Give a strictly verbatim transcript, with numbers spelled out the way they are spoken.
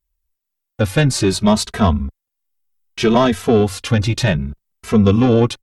Offences must come. July fourth twenty ten. From the Lord,